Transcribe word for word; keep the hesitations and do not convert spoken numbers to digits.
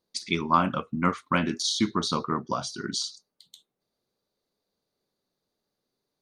a line of Nerf-branded Super Soaker blasters.